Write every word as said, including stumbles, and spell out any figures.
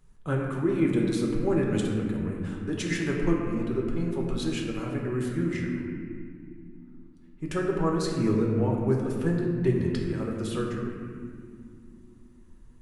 I'm grieved and disappointed, Mister Montgomery, that you should have put me into the painful position of having to refuse you. He turned upon his heel and walked with offended dignity out of the surgery.